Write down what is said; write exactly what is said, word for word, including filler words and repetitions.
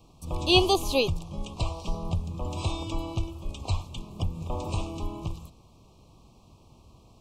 In the street.